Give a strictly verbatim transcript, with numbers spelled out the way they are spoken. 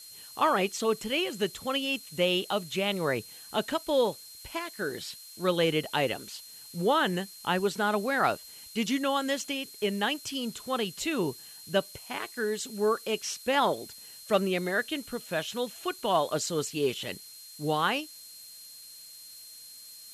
All right, so today is the twenty-eighth day of January. A couple Packers-related items. One I was not aware of. Did you know on this date in nineteen twenty-two, the Packers were expelled from the American Professional Football Association? Why?